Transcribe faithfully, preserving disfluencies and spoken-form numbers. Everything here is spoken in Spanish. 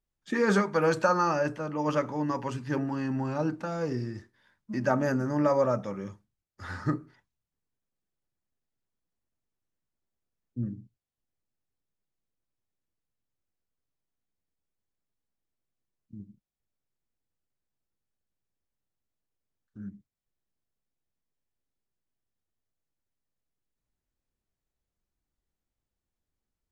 Sí, eso, pero esta nada, esta luego sacó una posición muy, muy alta y, y también en un laboratorio. Mm. Mm. Mm.